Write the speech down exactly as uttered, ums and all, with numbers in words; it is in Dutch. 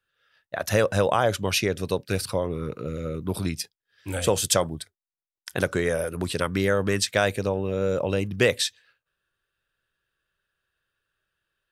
Ja, het heel, heel Ajax marcheert wat dat betreft gewoon uh, nog niet. Nee. Zoals het zou moeten. En dan, kun je, dan moet je naar meer mensen kijken dan uh, alleen de backs.